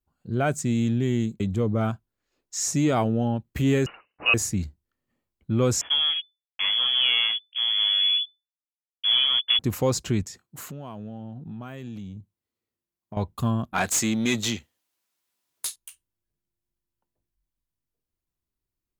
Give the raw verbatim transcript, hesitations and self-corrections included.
láti ilé ìjọba sí àwọn P S C lọ sí forty-fourth Street fún àwọn máìlì ọ̀kan àti méjì.